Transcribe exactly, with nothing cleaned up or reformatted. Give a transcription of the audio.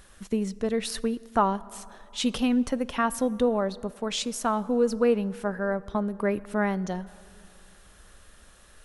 With these bittersweet thoughts, she came to the castle doors before she saw who was waiting for her upon the great veranda.